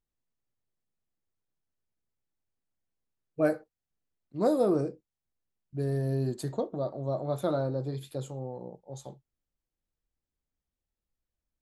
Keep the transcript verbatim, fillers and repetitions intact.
Ouais, ouais, ouais, ouais. Mais tu sais quoi? On va, on va, on va faire la, la vérification ensemble.